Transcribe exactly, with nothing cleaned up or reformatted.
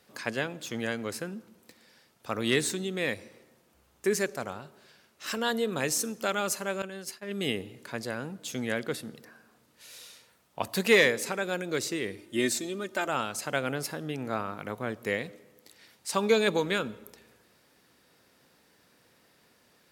가장 중요한 것은 바로 예수님의 뜻에 따라 하나님 말씀 따라 살아가는 삶이 가장 중요할 것입니다. 어떻게 살아가는 것이 예수님을 따라 살아가는 삶인가라고 할 때 성경에 보면